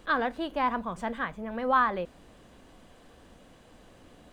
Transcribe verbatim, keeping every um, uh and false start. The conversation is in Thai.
อ้าวแล้วที่แกทำของฉันหายฉันยังไม่ว่าเลย